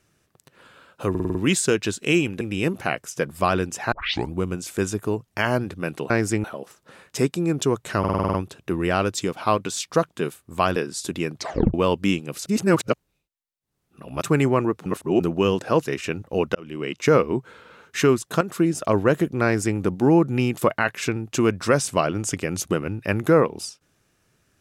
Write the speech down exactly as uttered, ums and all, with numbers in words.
Her research is aimed at the impacts that violence has on women's physical and mental health, taking into account the reality of how destructive violence is to the entire well-being of society. twenty-one report from the World Health Organization, or W H O, shows countries are recognizing the broad need for action to address violence against women and girls.